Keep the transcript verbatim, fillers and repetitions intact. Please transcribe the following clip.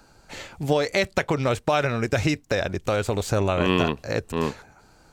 voi että kun ne olisi painanut niitä hittejä, niin toi olisi ollut sellainen, mm, että et, mm.